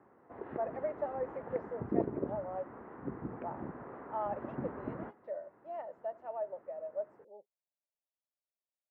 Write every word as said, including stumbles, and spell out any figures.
But every time I see Crystal texting, I'm like, wow, uh, he could be an actor. Yes, that's how I look at it. Let's. We'll